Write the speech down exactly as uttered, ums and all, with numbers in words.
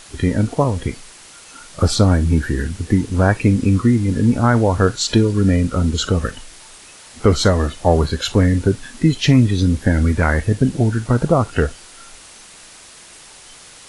and quality, a sign, he feared, that the lacking ingredient in the eye water still remained undiscovered, though Sowers always explained that these changes in the family diet had been ordered by the doctor.